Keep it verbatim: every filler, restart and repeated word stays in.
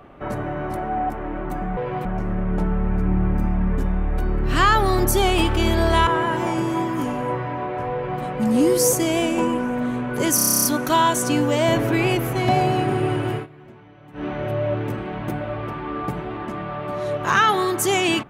I won't take it lightly when you say this will cost you everything. I won't take